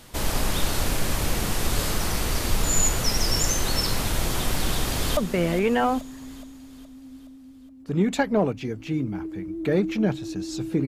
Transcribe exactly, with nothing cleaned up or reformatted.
Bear, you know. The new technology of gene mapping gave geneticists a feeling